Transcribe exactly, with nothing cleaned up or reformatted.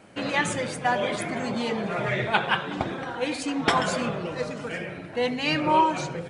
Ya se está destruyendo. Es imposible. Es imposible. Tenemos